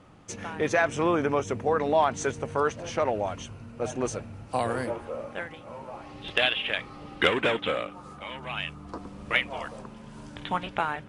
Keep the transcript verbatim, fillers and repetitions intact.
It's absolutely the most important launch since the first shuttle launch. Let's listen. All right. thirty. Status check. Go Delta. Go Orion. Brainboard. twenty-five.